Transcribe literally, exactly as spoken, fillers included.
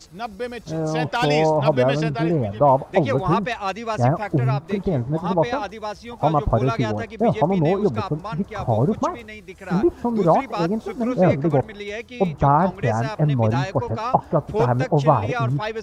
नब्बे में सैतालीस नब्बे में सैतालीस। देखिए वहाँ पे आदिवासी फैक्टर आप देखिए, वहाँ पे आदिवासियों का जो बोला गया था कि बीजेपी ने उसका अपमान किया, वो कुछ भी नहीं दिख रहा। दूसरी बात सूत्रों से खबर मिली है कि जो कांग्रेस है अपने विधायकों का फोर्थ तक छीन लिया और फाइव